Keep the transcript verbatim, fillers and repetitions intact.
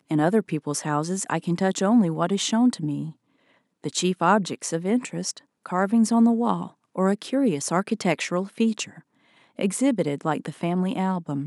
In other people's houses, I can touch only what is shown to me. The chief objects of interest, carvings on the wall, or a curious architectural feature, exhibited like the family album.